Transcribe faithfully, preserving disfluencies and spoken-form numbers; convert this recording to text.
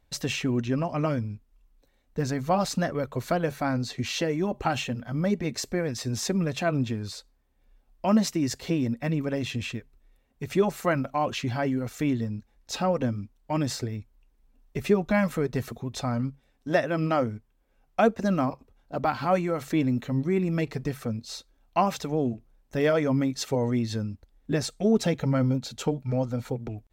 Rest assured, you're not alone. There's a vast network of fellow fans who share your passion and may be experiencing similar challenges. Honesty is key in any relationship. If your friend asks you how you are feeling, tell them honestly. If you're going through a difficult time, let them know. Opening up about how you are feeling can really make a difference. After all, they are your mates for a reason. Let's all take a moment to talk more than football.